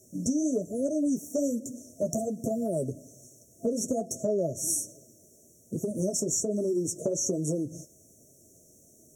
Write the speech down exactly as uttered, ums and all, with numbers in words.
do? How do we think about God? What does God tell us? We can answer so many of these questions, and